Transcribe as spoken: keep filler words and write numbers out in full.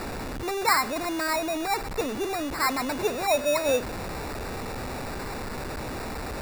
มึงอยากจะทำนายในเมื่อสิ่งที่มึงทำมันผิดเลยกูอีก